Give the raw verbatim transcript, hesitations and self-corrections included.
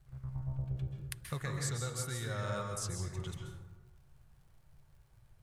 Okay, so that's the, uh, let's see, we can just